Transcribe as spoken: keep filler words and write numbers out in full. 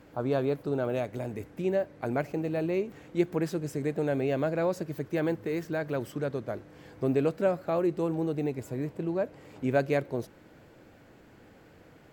había abierto de una manera clandestina, al margen de la ley, y es por eso que se decreta una medida más gravosa, que efectivamente es la clausura total, donde los trabajadores y todo el mundo tiene que salir de este lugar y va a quedar con